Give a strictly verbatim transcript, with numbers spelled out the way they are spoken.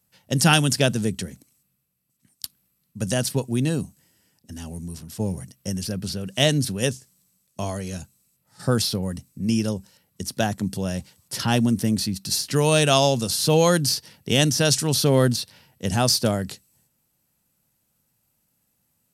And Tywin's got the victory. But that's what we knew. And now we're moving forward. And this episode ends with Arya, her sword, needle. It's back in play. Tywin thinks he's destroyed all the swords, the ancestral swords at House Stark.